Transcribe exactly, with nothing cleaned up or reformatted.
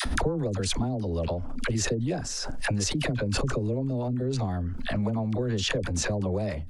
Poor brother smiled a little, but he said yes, and the sea captain took the little mill under his arm and went on board his ship and sailed away.